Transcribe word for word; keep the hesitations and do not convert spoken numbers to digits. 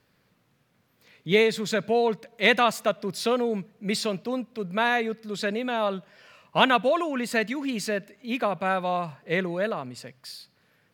Jeesuse poolt edastatud sõnum, mis on tuntud mäejutluse nime all, annab olulised juhised igapäevaelu elamiseks.